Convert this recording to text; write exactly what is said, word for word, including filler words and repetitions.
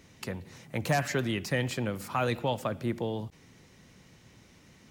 and, and capture the attention of highly qualified people.